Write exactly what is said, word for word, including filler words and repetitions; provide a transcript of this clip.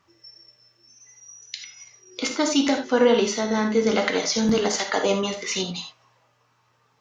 Esta cita fue realizada antes de la creación de las academias de cine.